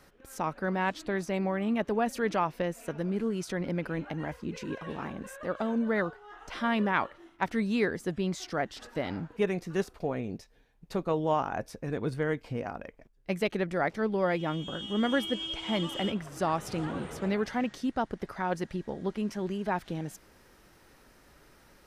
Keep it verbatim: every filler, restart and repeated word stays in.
Soccer match Thursday morning at the Westridge office of the Middle Eastern Immigrant and Refugee Alliance, their own rare timeout after years of being stretched thin. Getting to this point took a lot, and it was very chaotic. Executive Director Laura Youngberg remembers the tense and exhausting weeks when they were trying to keep up with the crowds of people looking to leave Afghanistan.